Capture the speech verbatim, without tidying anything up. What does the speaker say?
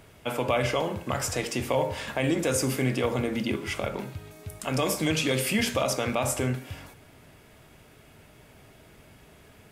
vorbeischauen, MaxTechTV. Einen Link dazu findet ihr auch in der Videobeschreibung. Ansonsten wünsche ich euch viel Spaß beim Basteln